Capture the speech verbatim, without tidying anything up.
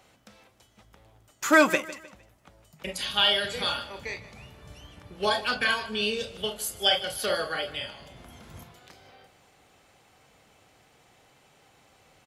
Prove it. Entire time. Okay. What about me looks like a sir right now?